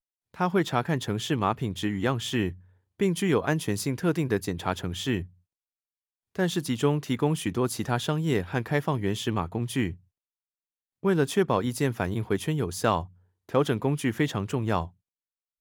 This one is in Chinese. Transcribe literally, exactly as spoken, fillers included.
它会查看程式码品质与样式，并具有安全性特定的检查程式。但是集中提供许多其他商业和开放原始码工具。为了确保意见反应回圈有效，调整工具非常重要。